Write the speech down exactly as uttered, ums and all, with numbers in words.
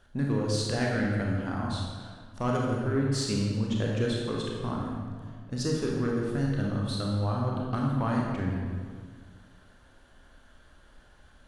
Nicholas, staggering from the house, thought of the hurried scene which had just closed upon him, as if it were the phantom of some wild, unquiet dream.